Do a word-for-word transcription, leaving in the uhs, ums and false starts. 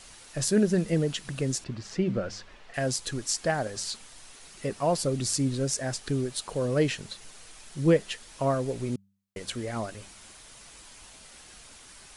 As soon as an image begins to deceive us as to its status, it also deceives us as to its correlations, which are what we know its reality.